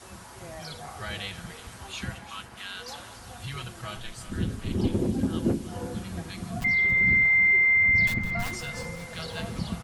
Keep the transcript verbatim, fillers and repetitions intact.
Friday Church Podcast, a few other projects that are in the making, um, including the big one. We've got that going.